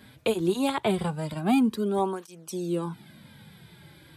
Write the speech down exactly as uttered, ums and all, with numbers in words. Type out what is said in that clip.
Elia era veramente un uomo di Dio.